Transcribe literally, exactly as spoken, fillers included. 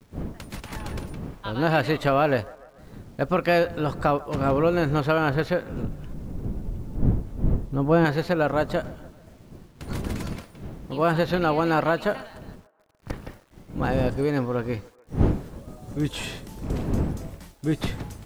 Pues no es así, chavales. Es porque los cabrones no saben hacerse... No pueden hacerse la racha. No pueden hacerse una buena racha. Madre mía, que vienen por aquí. Bitch. Bitch.